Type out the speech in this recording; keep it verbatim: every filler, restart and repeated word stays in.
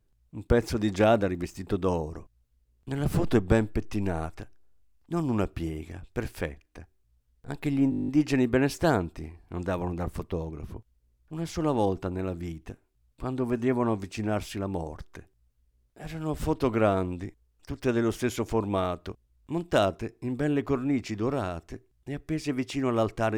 un pezzo di giada rivestito d'oro. Nella foto è ben pettinata, non una piega, perfetta. Anche gli indigeni benestanti andavano dal fotografo, una sola volta nella vita, quando vedevano avvicinarsi la morte. Erano foto grandi, tutte dello stesso formato, montate in belle cornici dorate e appese vicino all'altare